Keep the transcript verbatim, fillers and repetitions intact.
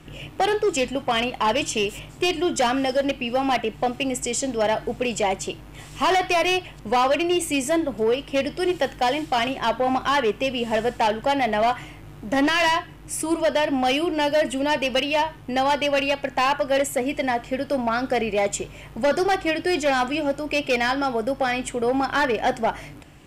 પરંતુ જેટલું પાણી આવે છે તેટલું જામનગરને પીવા માટે પમ્પિંગ સ્ટેશન દ્વારા ઉપડી જાય છે। હાલ અત્યારે વાવડીની સિઝન હોય, ખેડૂતોને તત્કાલીન પાણી આપવામાં આવે તેવી હળવદ તાલુકાના નવા ધનાળા, સુરવદર, મયુરનગર, જૂના દેવળિયા, નવા દેવળિયા, પ્રતાપગઢ સહિતના ખેડૂતો માંગ કરી રહ્યા છે। વધુમાં ખેડૂતોએ જણાવ્યું હતું કે કેનાલમાં વધુ પાણી છોડવામાં આવે અથવા